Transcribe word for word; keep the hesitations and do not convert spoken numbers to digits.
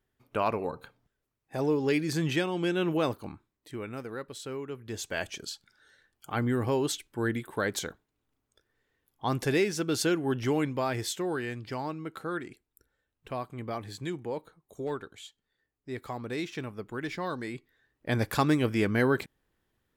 dot org. Hello, ladies and gentlemen, and welcome to another episode of Dispatches. I'm your host, Brady Kreitzer. On today's episode, we're joined by historian John McCurdy, talking about his new book, Quarters, the Accommodation of the British Army and the Coming of the American.